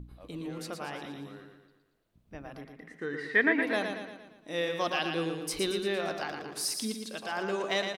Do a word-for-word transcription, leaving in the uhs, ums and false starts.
en motorvej i, hvad var det, et sted i Sønderjylland, øh, hvor der lå telte, og der lå skidt, og der lå alt